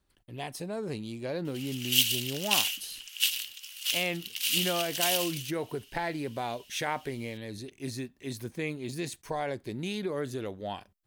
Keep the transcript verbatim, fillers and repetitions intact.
And that's another thing. You got to know your needs and your wants. And, you know, like I always joke with Patty about shopping, and is, is it is the thing, is this product a need or is it a want?